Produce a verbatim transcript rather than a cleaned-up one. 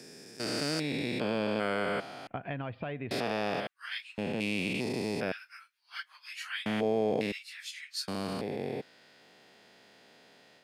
Uh, and I say this. Train more native students.